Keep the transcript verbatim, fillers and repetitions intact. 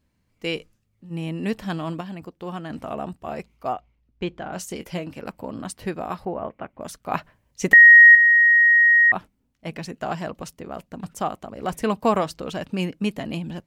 niin nythän on vähän niin kuin tuhannen taalan paikka pitää siitä henkilökunnasta hyvää huolta, koska sitä eikä sitä ole helposti välttämättä saatavilla. Et silloin korostuu se, että mi- miten ihmiset